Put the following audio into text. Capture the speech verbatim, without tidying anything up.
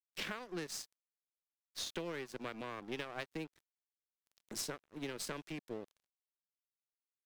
countless stories of my mom. You know, I think some, you know, some people